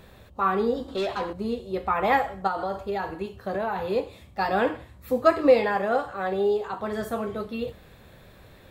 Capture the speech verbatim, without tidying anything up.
पाणी हे अगदी पाण्याबाबत हे अगदी खरं आहे, कारण फुकट मिळणारं आणि आपण जसं म्हणतो की